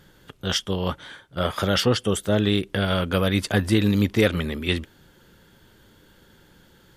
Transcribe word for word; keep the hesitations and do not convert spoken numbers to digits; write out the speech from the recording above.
что э, хорошо, что стали э, говорить отдельными терминами. Есть